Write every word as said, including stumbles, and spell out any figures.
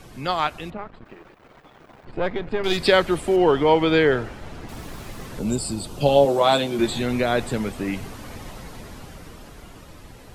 not intoxicated. Second Timothy chapter four, go over there. And this is Paul writing to this young guy, Timothy.